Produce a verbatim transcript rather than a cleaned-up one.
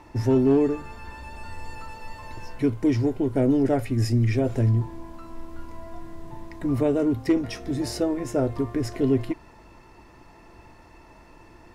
o valor que eu depois vou colocar num gráficozinho que já tenho, que me vai dar o tempo de exposição exato. Eu penso que ele aqui